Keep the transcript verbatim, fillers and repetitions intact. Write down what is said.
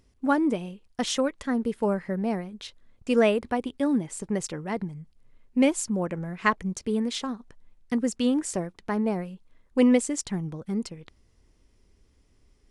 One day, a short time before her marriage, delayed by the illness of Mister Redmond, Miss Mortimer happened to be in the shop, and was being served by Mary, when Missus Turnbull entered.